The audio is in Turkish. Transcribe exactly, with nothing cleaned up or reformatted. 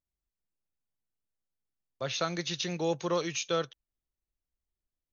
Başlangıç için GoPro üç dört